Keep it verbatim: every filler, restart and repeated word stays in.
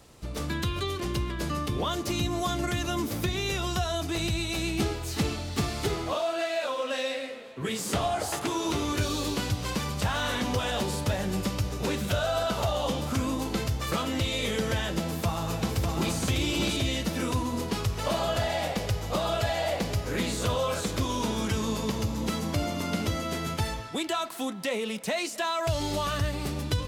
One team, one rhythm, feel the beat. Ole, ole, Resource Guru. Time well spent with the whole crew. From near and far, we see it through. Ole, ole, Resource Guru. We dog food daily, taste our own wine.